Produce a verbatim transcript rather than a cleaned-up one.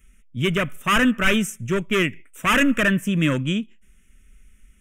ये जब foreign price जो कि फॉरेन करेंसी में होगी